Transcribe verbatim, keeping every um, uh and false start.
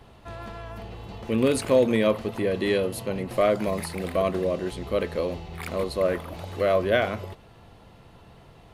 When Liz called me up with the idea of spending five months in the Boundary Waters in Quetico, I was like, well, yeah.